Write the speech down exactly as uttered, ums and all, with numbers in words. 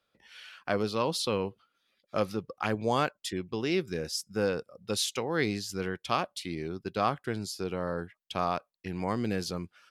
I was also of the, I want to believe this, the the stories that are taught to you, the doctrines that are taught in Mormonism